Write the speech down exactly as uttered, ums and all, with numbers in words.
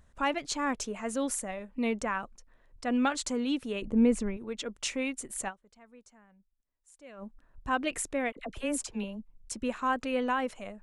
Private charity has also, no doubt, done much to alleviate the misery which obtrudes itself at every turn. Still, public spirit appears to me to be hardly alive here.